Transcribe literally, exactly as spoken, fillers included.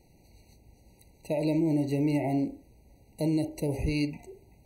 تعلمون جميعا أن التوحيد